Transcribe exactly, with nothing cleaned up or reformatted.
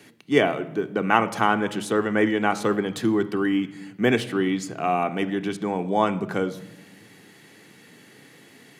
yeah, the, the amount of time that you're serving. Maybe you're not serving in two or three ministries. Uh, maybe you're just doing one because